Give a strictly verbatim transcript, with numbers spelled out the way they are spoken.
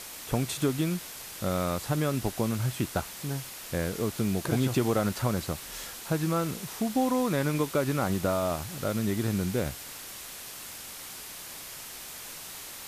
정치적인 어, 사면 복권은 할 수 있다. 네. 예, 어떤 뭐 그렇죠. 공익 제보라는 차원에서. 하지만 후보로 내는 것까지는 아니다라는 얘기를 했는데